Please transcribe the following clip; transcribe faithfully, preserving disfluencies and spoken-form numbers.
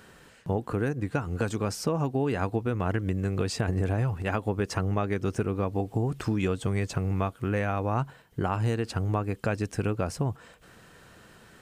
어 그래? 네가 안 가져갔어? 하고 야곱의 말을 믿는 것이 아니라요. 야곱의 장막에도 들어가 보고 두 여종의 장막 레아와 라헬의 장막에까지 들어가서